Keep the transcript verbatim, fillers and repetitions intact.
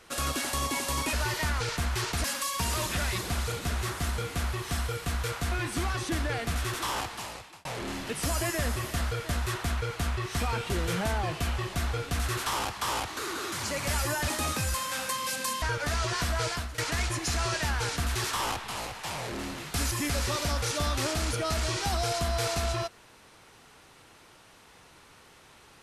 Who's rushing then? It's hot, isn't it? Fucking hell. Check it out, right? Roll up, roll up, the latest shoulder. Just keep it coming on strong. Who's got the